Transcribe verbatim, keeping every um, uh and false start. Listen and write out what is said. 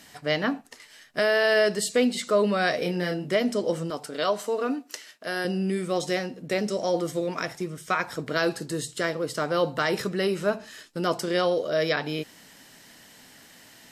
wennen. Uh, de speentjes komen in een dental of een naturel vorm. Uh, nu was dental al de vorm eigenlijk die we vaak gebruikten, dus gyro is daar wel bijgebleven. De naturel, uh, ja, die